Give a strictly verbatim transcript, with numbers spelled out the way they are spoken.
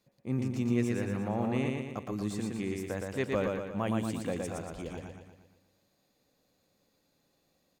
انڈیجینئس رہنماؤں نے اپوزیشن کے اس فیصلے پر مایوسی کا اظہار کیا ہے۔